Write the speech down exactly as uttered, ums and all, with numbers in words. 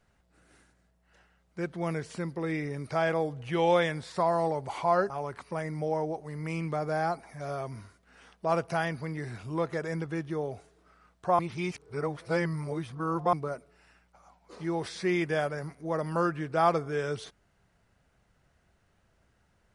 That one is simply entitled Joy and Sorrow of Heart. I'll explain more what we mean by that. Um, a lot of times when you look at individual problems, but you'll see that what emerges out of this